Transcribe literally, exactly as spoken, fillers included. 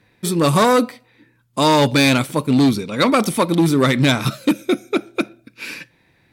Gives him the hug. Oh man, I fucking lose it. Like I'm about to fucking lose it right now.